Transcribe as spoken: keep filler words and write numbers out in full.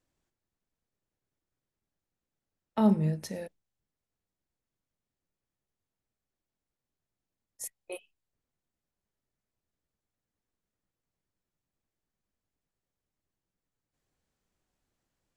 Oh meu Deus.